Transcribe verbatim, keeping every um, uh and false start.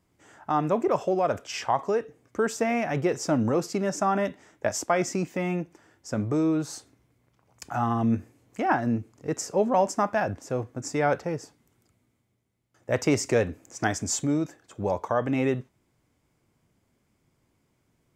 Um, don't get a whole lot of chocolate per se. I get some roastiness on it, that spicy thing, some booze. Um, yeah, and it's overall, it's not bad. So let's see how it tastes. That tastes good. It's nice and smooth. It's well carbonated.